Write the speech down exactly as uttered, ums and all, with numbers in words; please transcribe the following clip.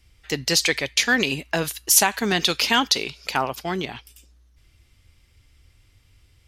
the District Attorney of Sacramento County, California.